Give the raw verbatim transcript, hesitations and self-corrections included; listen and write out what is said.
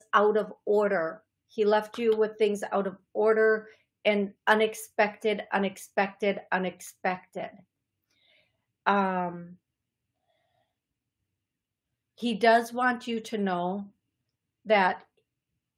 out of order. He left you with things out of order and unexpected, unexpected, unexpected. Um, he does want you to know that